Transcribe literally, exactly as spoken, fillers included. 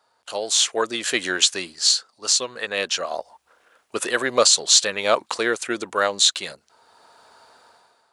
Tall, swarthy figures these, lissom and agile, with every muscle standing out clear through the brown skin.